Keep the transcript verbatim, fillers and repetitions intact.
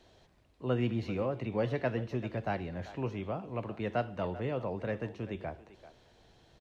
La divisió atribueix a cada adjudicatari en exclusiva la propietat del bé o del dret adjudicat.